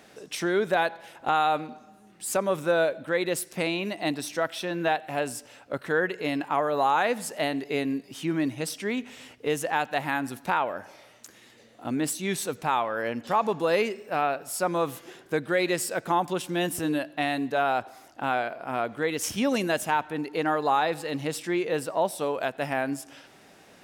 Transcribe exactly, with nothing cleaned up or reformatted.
true that um, some of the greatest pain and destruction that has occurred in our lives and in human history is at the hands of power, a misuse of power. And probably uh, some of the greatest accomplishments and, and uh, uh, uh, greatest healing that's happened in our lives and history is also at the hands